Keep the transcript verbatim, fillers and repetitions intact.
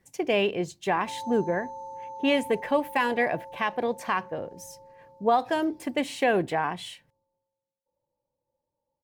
Today is Josh Luger. He is the co-founder of Capital Tacos. Welcome to the show, Josh.